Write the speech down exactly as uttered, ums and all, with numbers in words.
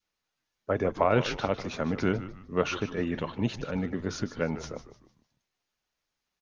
Bei der Wahl staatlicher Mittel überschritt er jedoch nicht eine gewisse Grenze.